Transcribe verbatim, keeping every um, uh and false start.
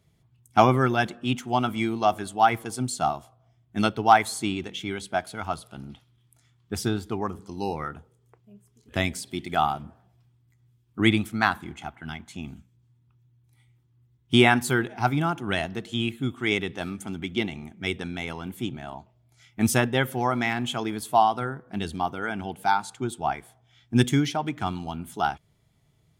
However, let each one of you love his wife as himself, and let the wife see that she respects her husband. This is the word of the Lord. Thanks be to God. A reading from Matthew chapter nineteen. He answered, "Have you not read that he who created them from the beginning made them male and female? And said, therefore, a man shall leave his father and his mother and hold fast to his wife, and the two shall become one flesh.